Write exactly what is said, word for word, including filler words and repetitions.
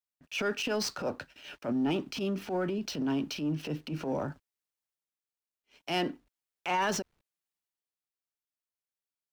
Churchill's cook from nineteen forty to nineteen fifty-four. And as